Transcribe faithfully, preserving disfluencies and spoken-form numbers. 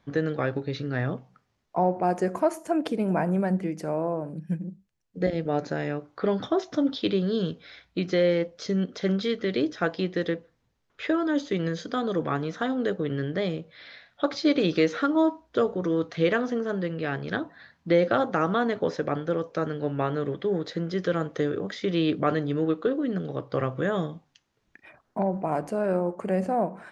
만드는 거 알고 계신가요? 어, 맞아요. 커스텀 키링 많이 만들죠. 네, 맞아요. 그런 커스텀 키링이 이제 진, 젠지들이 자기들을 표현할 수 있는 수단으로 많이 사용되고 있는데, 확실히 이게 상업적으로 대량 생산된 게 아니라 내가 나만의 것을 만들었다는 것만으로도 젠지들한테 확실히 많은 이목을 끌고 있는 것 같더라고요. 어, 맞아요. 그래서